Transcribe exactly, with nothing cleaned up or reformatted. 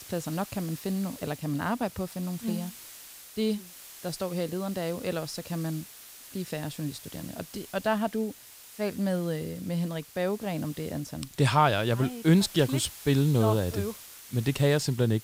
arbejdspladser nok kan man finde, no- eller kan man arbejde på at finde nogle flere. Mm. Det, der står her i lederen, der er jo, ellers så kan man blive færre journaliststuderende. Og, det, og der har du talt med, med Henrik Berggren om det, Anton. Det har jeg. Jeg vil Ej, ønske, jeg kunne spille noget Nå, af det. Øv. Men det kan jeg simpelthen ikke.